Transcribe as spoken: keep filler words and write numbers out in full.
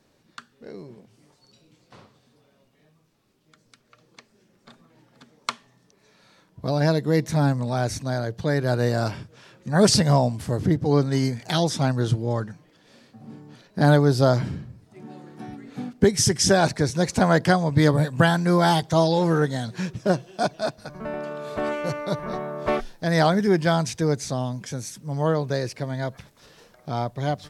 Ooh. Well, I had a great time last night. I played at a uh, nursing home for people in the Alzheimer's ward. And it was a big success because next time I come, it'll be a brand new act all over again. Anyhow, let me do a John Stewart song since Memorial Day is coming up. Uh, perhaps